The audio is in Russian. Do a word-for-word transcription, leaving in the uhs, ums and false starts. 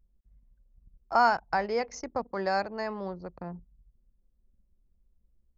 а алекси популярная музыка